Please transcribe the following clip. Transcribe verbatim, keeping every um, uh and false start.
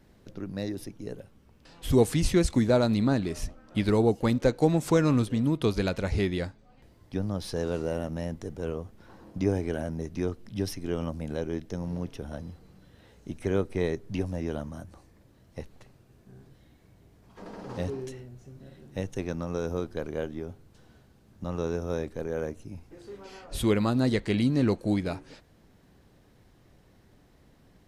Metro y medio siquiera. Su oficio es cuidar animales, y Drobo cuenta cómo fueron los minutos de la tragedia. Yo no sé verdaderamente, pero Dios es grande. Dios, yo sí creo en los milagros, yo tengo muchos años. Y creo que Dios me dio la mano. Este. Este. Este que no lo dejo de cargar yo. No lo dejo de cargar aquí. Su hermana Jacqueline lo cuida,